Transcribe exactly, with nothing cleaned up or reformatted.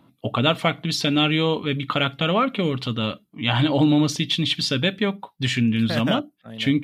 o kadar farklı bir senaryo ve bir karakter var ki ortada. Yani olmaması için hiçbir sebep yok düşündüğün zaman. Çünkü